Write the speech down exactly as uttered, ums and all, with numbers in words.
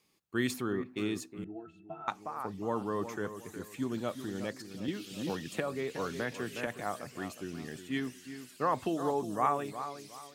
Breeze Through is your spot for your road trip. If you're fueling up for your next commute or your tailgate or adventure, check out a Breeze Through nearest you. They're on Pool Road in Raleigh.